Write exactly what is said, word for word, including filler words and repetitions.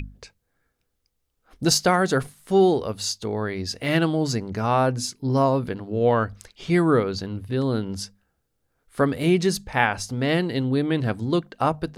The stars are full of stories, animals and gods, love and war, heroes and villains. From ages past, men and women have looked up at